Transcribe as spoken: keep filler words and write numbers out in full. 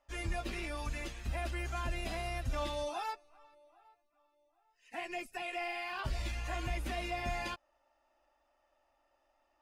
In the building, everybody hands go up, and they stay there, and they say yeah.